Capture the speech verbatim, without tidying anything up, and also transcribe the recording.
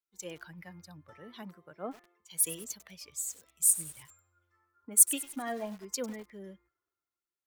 주제의 건강 정보를 한국어로 자세히 접하실 수 있습니다. 네, Speak My Language 오늘 그